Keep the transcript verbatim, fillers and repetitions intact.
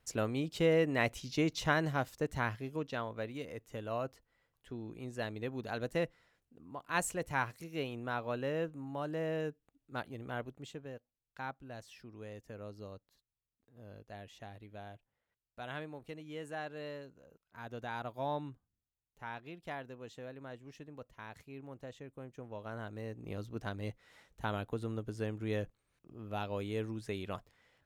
اسلامی که نتیجه چند هفته تحقیق و جمع‌آوری اطلاعات تو این زمینه بود. البته ما اصل تحقیق این مقاله مال یعنی مربوط میشه به قبل از شروع اعتراضات در شهریور، برای همین ممکنه یه ذره اعداد ارقام تغییر کرده باشه، ولی مجبور شدیم با تأخیر منتشر کنیم چون واقعا همه نیاز بود همه تمرکزمون رو بذاریم روی وقایع روز ایران.